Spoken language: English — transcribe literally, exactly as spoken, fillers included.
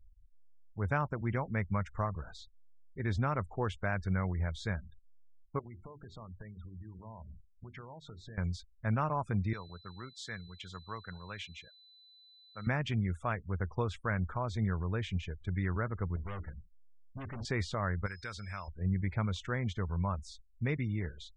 Without that we don't make much progress. It is not of course bad to know we have sinned. But we focus on things we do wrong, which are also sins, and not often deal with the root sin, which is a broken relationship. Imagine you fight with a close friend, causing your relationship to be irrevocably broken. You can say sorry, but it doesn't help, and you become estranged over months, maybe years.